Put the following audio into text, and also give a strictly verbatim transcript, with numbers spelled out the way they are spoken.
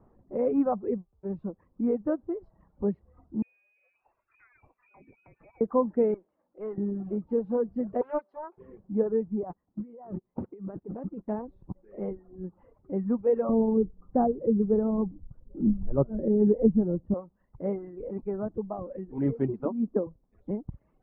eh, iba por eso. Y entonces, pues, con que el dichoso ochenta y ocho, yo decía, mira, en matemáticas, el, el número tal, el número, el ocho. El, es el ocho, el, el que va tumbado, el, ¿un infinito? El infinito, ¿eh?